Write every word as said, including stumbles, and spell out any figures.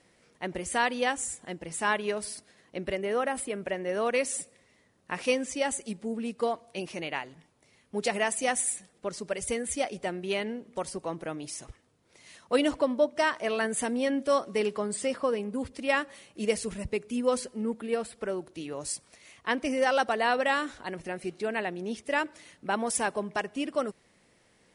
a empresarias, a empresarios, emprendedoras y emprendedores, agencias y público en general. Muchas gracias por su presencia y también por su compromiso. Hoy nos convoca el lanzamiento del Consejo de Industria y de sus respectivos núcleos productivos. Antes de dar la palabra a nuestra anfitriona, a la ministra, vamos a compartir con ustedes